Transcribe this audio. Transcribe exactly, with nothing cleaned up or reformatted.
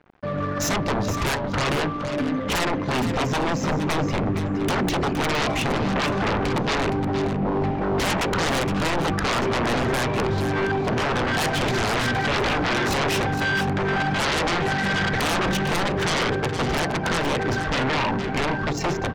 Symptoms of tachycardia: can include dizziness and fainting due to the interruption of tachycardia can be caused by many factors, including exercise, failure, and exertion. However, damage can occur if the tachycardia is prolonged and persistent.